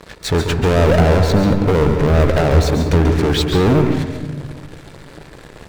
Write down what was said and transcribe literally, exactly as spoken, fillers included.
Search Broad Allison or Broad Allison thirty-first Spring.